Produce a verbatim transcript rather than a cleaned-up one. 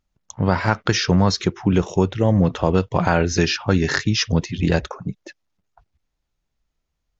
و حق شماست که پول خود را مطابق با ارزش‌های خویش مدیریت کنید.